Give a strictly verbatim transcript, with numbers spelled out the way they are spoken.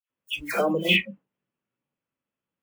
in combination.